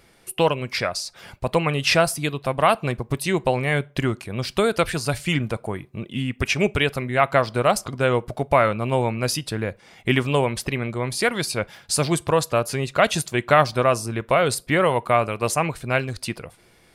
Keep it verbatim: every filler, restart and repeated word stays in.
в сторону час. Потом они час едут обратно и по пути выполняют трюки. Ну что это вообще за фильм такой? И почему при этом я каждый раз, когда его покупаю на новом носителе или в новом стриминговом сервисе, сажусь просто оценить качество и каждый раз залипаю с первого кадра до самых финальных титров?